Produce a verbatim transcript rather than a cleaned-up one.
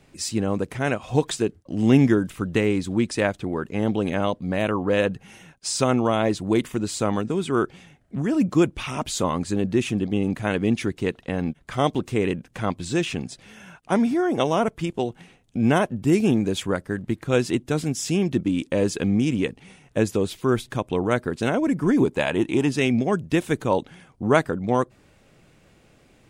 you know, the kind of hooks that lingered for days, weeks afterward, Ambling Alp, Madder Red, Sunrise, Wait for the Summer, those were really good pop songs in addition to being kind of intricate and complicated compositions. I'm hearing a lot of people not digging this record because it doesn't seem to be as immediate as those first couple of records. And I would agree with that. It, it is a more difficult record, more